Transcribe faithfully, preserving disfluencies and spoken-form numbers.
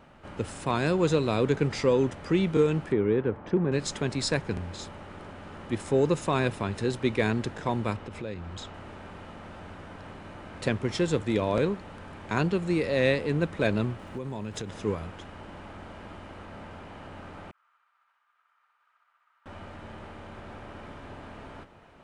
The fire was allowed a controlled pre-burn period of two minutes twenty seconds before the firefighters began to combat the flames. Temperatures of the oil and of the air in the plenum were monitored throughout.